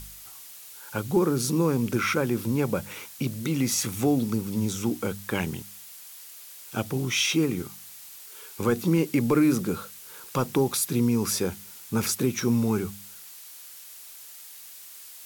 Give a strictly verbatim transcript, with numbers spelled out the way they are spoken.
А горы зноем дышали в небо, и бились волны внизу о камень. А по ущелью, во тьме и брызгах, поток стремился навстречу морю.